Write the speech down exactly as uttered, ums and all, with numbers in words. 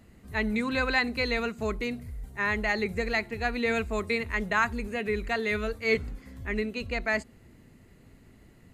and new level है इनके level fourteen and एलिक्सा galactic का भी level fourteen and dark एलिक्सा drill का लेवल एट एंड इनकी कैपेसिटी